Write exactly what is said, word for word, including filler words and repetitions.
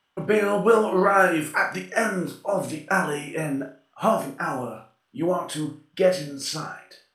Bale will arrive at the end of the alley in half an hour. You want to get inside.